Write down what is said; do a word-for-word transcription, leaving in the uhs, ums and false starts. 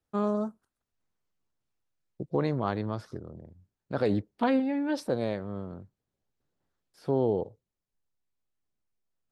あー、ここにもありますけどね。なんかいっぱい読みましたね。うん。そう。